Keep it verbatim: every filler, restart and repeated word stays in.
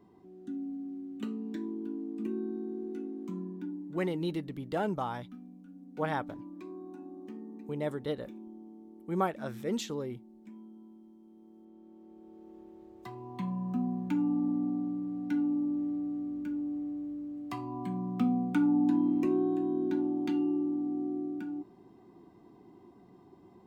When it needed to be done by, what happened? We never did it. We might eventually